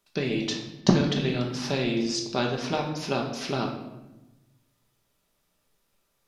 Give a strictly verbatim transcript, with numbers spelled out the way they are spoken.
Spade, totally unfazed by the flap, flap, flap.